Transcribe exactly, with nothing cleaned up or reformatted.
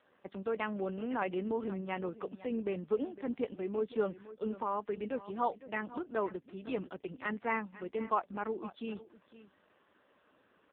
Chúng tôi đang muốn nói đến mô hình nhà nổi cộng sinh bền vững, thân thiện với môi trường, ứng phó với biến đổi khí hậu đang bước đầu được thí điểm ở tỉnh An Giang với tên gọi Maruichi.